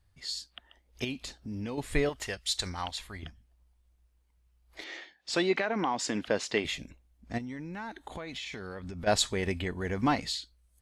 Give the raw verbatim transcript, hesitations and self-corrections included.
Eight no-fail tips to mouse freedom. So you got a mouse infestation, and you're not quite sure of the best way to get rid of mice.